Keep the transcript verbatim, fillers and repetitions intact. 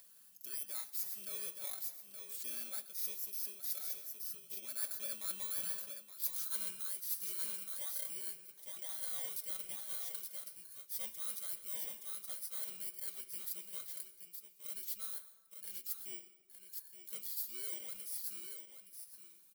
Three dots, no reply, feeling like a social suicide. But when I clear my mind, it's kinda nice feeling quiet. Why I always gotta be perfect. Sometimes I go, I try to make everything so perfect, but it's not, and it's cool. Cause it's real when it's true.